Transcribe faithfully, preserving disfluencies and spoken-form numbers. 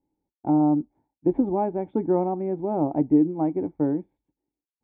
Um, this is why it's actually grown on me as well. I didn't like it at first.